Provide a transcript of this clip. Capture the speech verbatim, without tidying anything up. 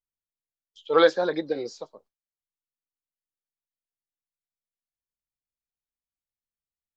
استراليا سهله جدا للسفر.